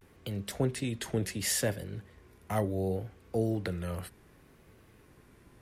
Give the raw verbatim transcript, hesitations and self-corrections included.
in twenty twenty-seven, I will old enough